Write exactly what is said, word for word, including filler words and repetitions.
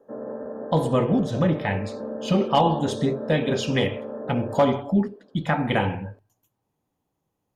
Els barbuts americans són aus d'aspecte grassonet, amb coll curt i cap gran.